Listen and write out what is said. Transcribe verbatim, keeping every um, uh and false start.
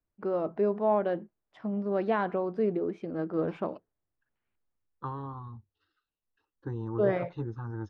个 Billboard 称作亚洲最流行的歌手。哦，对，我觉得他对，配得上这个